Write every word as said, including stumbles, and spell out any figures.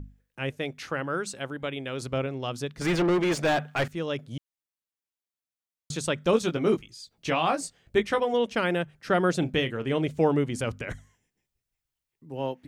I think Tremors, everybody knows about it and loves it because these are movies that I feel like you, it's just like those are the movies. Jaws, Big Trouble in Little China, Tremors, and Big are the only four movies out there. Well,